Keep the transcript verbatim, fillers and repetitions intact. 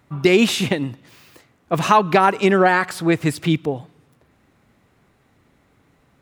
foundation of how God interacts with his people.